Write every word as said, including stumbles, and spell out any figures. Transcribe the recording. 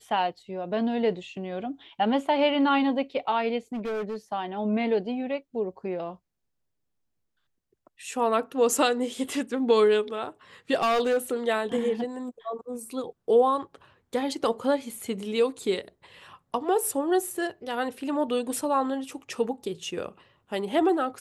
yükseltiyor. Ben öyle düşünüyorum. Ya mesela Harry'nin aynadaki ailesini gördüğü sahne, o melodi yürek burkuyor. Şu an aklıma o sahneyi getirdim bu arada. Bir ağlayasım geldi. Harry'nin yalnızlığı o an gerçekten o kadar hissediliyor ki. Ama sonrası yani film o duygusal anları çok çabuk geçiyor. Hani hemen